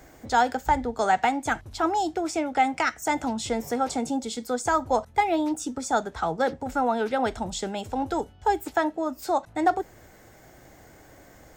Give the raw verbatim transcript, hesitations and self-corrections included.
找一个贩毒狗来颁奖，场面一度陷入尴尬。虽然统神随后澄清只是做效果，但仍引起不小的讨论。部分网友认为统神没风度，Toyz犯过错，难道不